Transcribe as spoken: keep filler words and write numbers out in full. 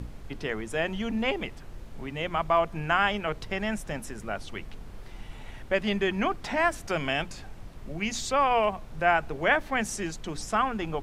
theories, and you name it. We named about nine or ten instances last week. But in the New Testament, we saw that the references to sounding